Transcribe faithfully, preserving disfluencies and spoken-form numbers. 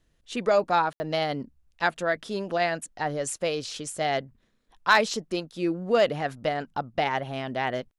She broke off, and then, after a keen glance at his face, she said, "I should think you would have been a bad hand at it."